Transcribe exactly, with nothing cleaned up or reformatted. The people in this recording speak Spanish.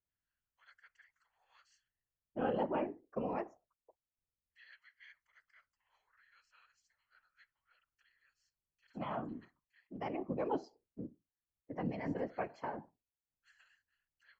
Hola, Katherine, ¿cómo vas? Hola Juan, ¿cómo vas? Bien, muy bien, por acá, como aburrido, ¿sabes? Tengo ganas de jugar trivias. ¿Quieres jugar No, conmigo? ¿Qué? dale, juguemos. Yo también ando Listo, de una. desparchado.